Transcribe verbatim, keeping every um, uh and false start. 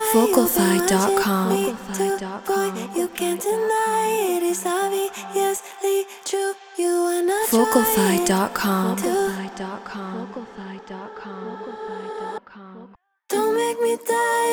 Vocalfy dot com. You can't deny it, it's obviously true. You are not Vocalfy dot com. Vocalfy dot com. Don't make me die.